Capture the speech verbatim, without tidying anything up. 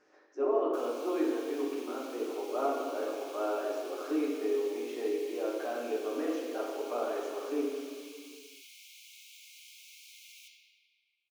זה לא רק רצוי, זה אפילו כמעט חובה, ודאי חובה אזרחית, ומי שהגיע כאן לממש את החובה האזרחית